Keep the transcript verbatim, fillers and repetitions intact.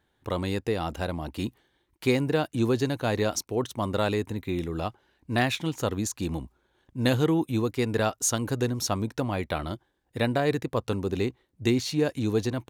പ്രമേയത്തെ ആധാരമാക്കി കേന്ദ്ര യുവജനകാര്യ സ്പോർട്സ് മന്ത്രാലയത്തിന് കീഴിലുള്ള നാഷണൽ സർവീസ് സ്കീമും നെഹ്റു യുവകേന്ദ്ര സംഘഥനും സംയുക്തമായിട്ടാണ് രണ്ടായിരത്തി പത്തൊമ്പതിലെ ദേശീയ യുവജന